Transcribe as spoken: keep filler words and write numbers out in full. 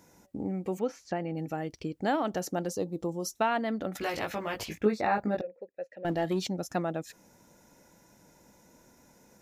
ein Bewusstsein in den Wald geht, ne? Und dass man das irgendwie bewusst wahrnimmt und vielleicht einfach mal tief durchatmet und guckt, was kann man da riechen, was kann man da fühlen.